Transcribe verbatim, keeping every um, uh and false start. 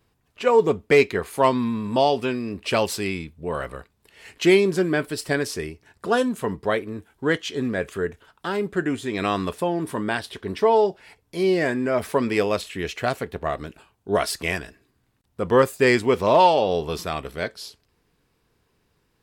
Joe the baker from Malden, Chelsea, wherever. James in Memphis, Tennessee. Glenn from Brighton. Rich in Medford. I'm producing and on the phone from Master Control and uh, from the illustrious Traffic Department, Russ Gannon. The birthdays with all the sound effects.